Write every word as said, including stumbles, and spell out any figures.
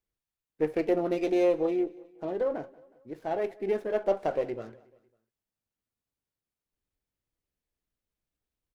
फिर fit in होने के लिए वही, समझ रहे हो ना। ये सारा एक्सपीरियंस मेरा तब था पहली बार।